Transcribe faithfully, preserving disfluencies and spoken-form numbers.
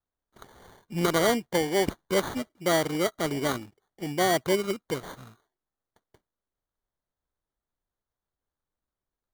Navegant pel golf Pèrsic va arribar a l'Iran, on va aprendre persa.